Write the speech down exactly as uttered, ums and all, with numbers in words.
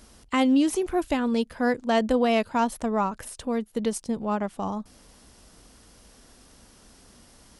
And musing profoundly, Kurt led the way across the rocks towards the distant waterfall.